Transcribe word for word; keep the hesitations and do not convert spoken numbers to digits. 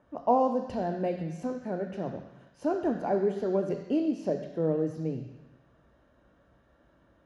all the time making some kind of trouble. Sometimes I wish there wasn't any such girl as me.